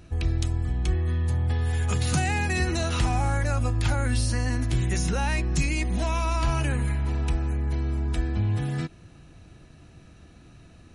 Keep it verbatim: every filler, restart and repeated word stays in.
A plan in the heart of a person is like deep water.